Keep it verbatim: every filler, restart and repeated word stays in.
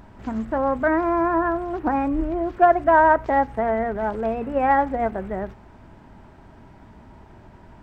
I'm so brown when you could have got the third lady as ever did.